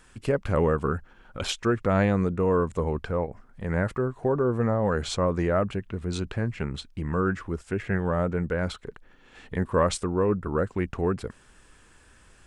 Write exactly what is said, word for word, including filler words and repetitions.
He kept, however, a strict eye on the door of the hotel, and after a quarter of an hour saw the object of his attentions emerge with fishing rod and basket, and cross the road directly towards him.